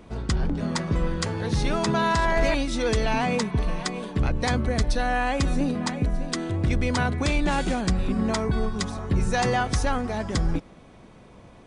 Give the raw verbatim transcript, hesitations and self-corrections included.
Cause you my things you like, my temperature rising. You be my queen, I don't need no rules. It's a love song, I don't need